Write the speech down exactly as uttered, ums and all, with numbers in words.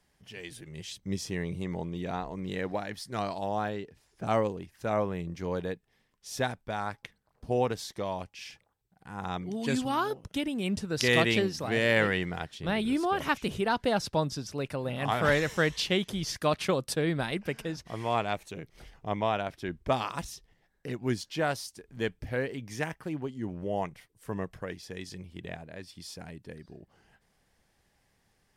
Jeez, we miss mishearing him on the uh, on the airwaves. No, I thoroughly, thoroughly enjoyed it. Sat back, poured a scotch. Um, well, just you are getting into the getting scotches, like, very much. Into mate, you might scotch. have to hit up our sponsors, Liquorland, I, for a, for a cheeky scotch or two, mate. Because I might have to, I might have to. But it was just the per exactly what you want from a preseason hit out, as you say, Deeble.